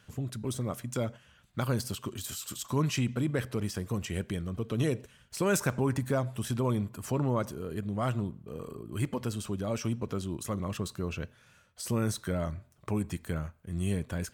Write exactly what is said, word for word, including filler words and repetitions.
funkciu Borisova Fica, nakoniec to skončí príbeh, ktorý sa končí happy endom. Toto nie je slovenská politika, tu si dovolím formulovať jednu vážnu hypotézu, svoju ďalšiu hypotézu Slavina Olšovského, že slovenská politika nie je thajská.